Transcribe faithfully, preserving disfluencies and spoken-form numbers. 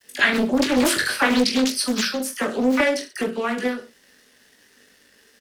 Eine gute Luftqualität zum Schutz der Umwelt, Gebäude